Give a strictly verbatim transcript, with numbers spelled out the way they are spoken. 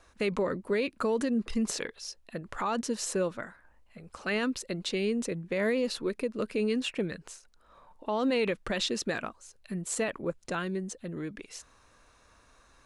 They bore great golden pincers and prods of silver, and clamps and chains and various wicked-looking instruments, all made of precious metals and set with diamonds and rubies.